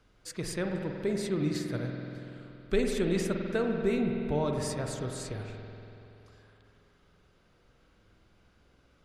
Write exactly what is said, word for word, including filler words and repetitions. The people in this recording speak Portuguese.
Esquecemos do pensionista, né? O pensionista também pode se associar.